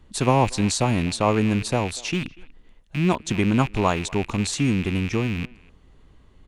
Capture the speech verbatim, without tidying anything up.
of art and science are in themselves cheap, and not to be monopolized or consumed in enjoyment.